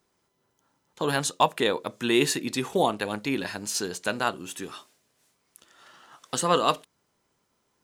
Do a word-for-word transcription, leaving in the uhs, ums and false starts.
så var det hans opgave at blæse i det horn, der var en del af hans standardudstyr. Og så var det op